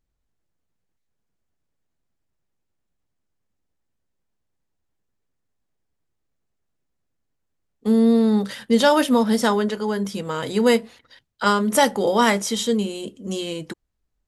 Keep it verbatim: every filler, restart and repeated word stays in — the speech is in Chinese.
嗯，你知道为什么我很想问这个问题吗？因为，嗯，在国外，其实你你